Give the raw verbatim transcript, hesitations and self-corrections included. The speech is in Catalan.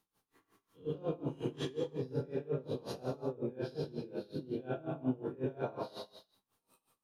La construcció és de pedra totxada de diverses mides, lligada amb morter de carrasco.